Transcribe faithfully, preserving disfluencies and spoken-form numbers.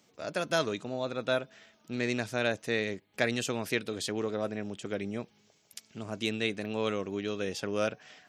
ha tratado y cómo va a tratar Medina Zara este cariñoso concierto, que seguro que va a tener mucho cariño, nos atiende, y tengo el orgullo de saludar